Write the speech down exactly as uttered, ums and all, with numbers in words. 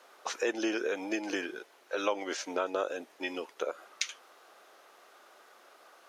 of Enlil and Ninlil, along with Nanna and Ninurta.